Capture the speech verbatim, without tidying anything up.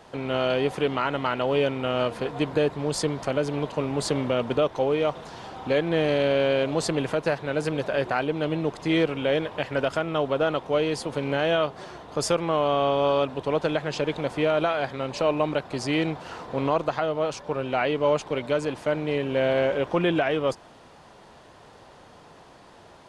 يفرق معانا معنويا، دي بدايه موسم فلازم ندخل الموسم بدايه قويه، لان الموسم اللي فات احنا لازم نتعلمنا منه كتير، لان احنا دخلنا وبدانا كويس وفي النهايه خسرنا البطولات اللي احنا شاركنا فيها. لا احنا ان شاء الله مركزين، والنهارده حابب اشكر اللعيبه واشكر الجهاز الفني كل اللعيبه.